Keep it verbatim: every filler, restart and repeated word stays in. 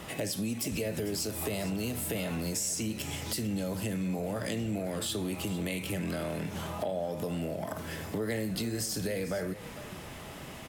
as we together as a family of families seek to know him more and more so we can make him known all the more. We're going to do this today by